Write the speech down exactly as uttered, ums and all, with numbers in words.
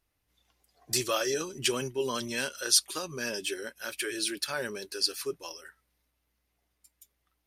Di Vaio joined Bologna as club manager after his retirement as a footballer.